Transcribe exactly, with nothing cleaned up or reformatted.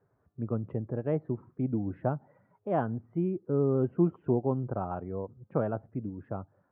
mi concentrerei su fiducia e anzi eh, sul suo contrario, cioè la sfiducia.